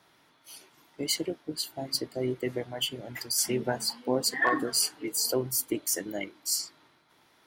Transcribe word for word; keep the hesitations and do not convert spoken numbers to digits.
Eusebius finds retaliated by marching onto Seba's poor supporters with stone sticks and knives.